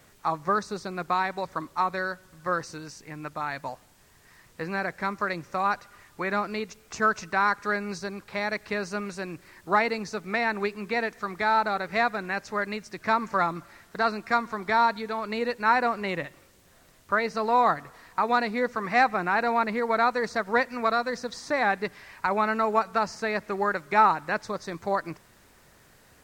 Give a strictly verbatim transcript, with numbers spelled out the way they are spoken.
of verses in the Bible from other verses in the Bible. Isn't that a comforting thought? We don't need church doctrines and catechisms and writings of men. We can get it from God out of heaven. That's where it needs to come from. If it doesn't come from God, you don't need it, and I don't need it. Praise the Lord. I want to hear from heaven. I don't want to hear what others have written, what others have said. I want to know what thus saith the Word of God. That's what's important.